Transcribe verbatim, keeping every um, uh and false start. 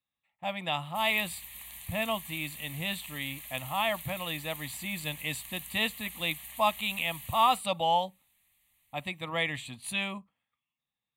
having the highest penalties in history and higher penalties every season is statistically fucking impossible. I think the Raiders should sue.